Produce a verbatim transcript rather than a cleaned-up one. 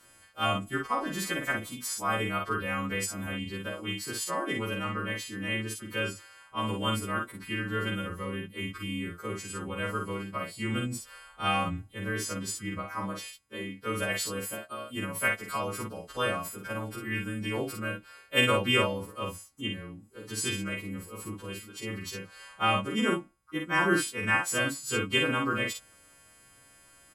Um, you're probably just going to kind of keep sliding up or down based on how you did that week. So starting with a number next to your name, just because on the ones that aren't computer driven, that are voted A P or coaches or whatever, voted by humans, um, and there is some dispute about how much they those actually affect, uh, you know, affect the college football playoff, the penalty, the, the ultimate end all be all of, of you know decision making of, of who plays for the championship. Uh, but you know, it matters in that sense. So get a number next.